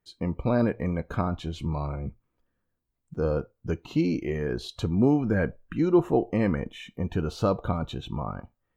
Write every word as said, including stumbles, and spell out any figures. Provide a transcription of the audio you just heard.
implanted in the conscious mind. The, the key is to move that beautiful image into the subconscious mind.